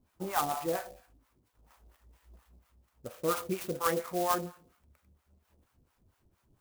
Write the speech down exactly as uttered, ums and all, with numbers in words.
the object. The first piece of brake cord